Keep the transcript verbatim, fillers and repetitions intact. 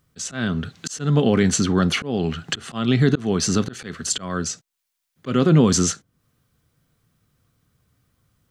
Sound, cinema audiences were enthralled to finally hear the voices of their favourite stars. But other noises